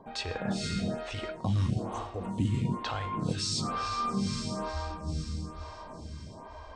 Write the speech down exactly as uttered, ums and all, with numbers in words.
the umph of being timeless.